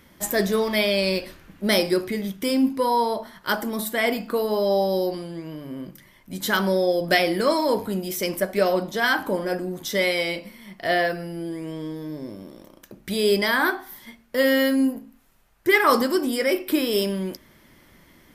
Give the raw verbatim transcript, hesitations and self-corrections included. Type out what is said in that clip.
stagione, meglio, più il tempo atmosferico, diciamo, bello, quindi senza pioggia, con la luce ehm, piena, ehm, però devo dire che